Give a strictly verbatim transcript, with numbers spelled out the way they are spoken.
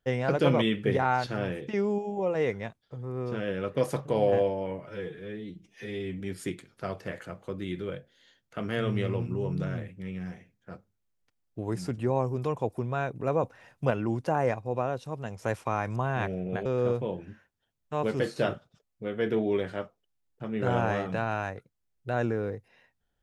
อย่างเงี้ยก็จะแล้วก็แบบมีเบสยานใช่ฟิวอะไรอย่างเงี้ยเออใช่แล้วก็สกอร์นี่ไงเออเอเอมิวสิกซาวด์แทร็กครับเขาดีด้วยทำให้อืเรามีอารมณ์ร่วมได้ม ง่ายๆครับโอ้ยอืมสุดยอดคุณต้นขอบคุณมากแล้วแบบเหมือนรู้ใจอ่ะเพราะว่าเราชอบหนังไซไฟมาโอ้กนะเออครับผมชอบไว้ไปจัดสุดไว้ไปดูเลยครับถ้ามีๆได้เวลาว่างได้ได้เลย